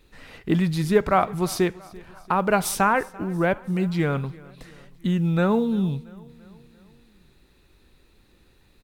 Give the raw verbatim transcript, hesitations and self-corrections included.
Ele dizia para você abraçar o rap mediano e não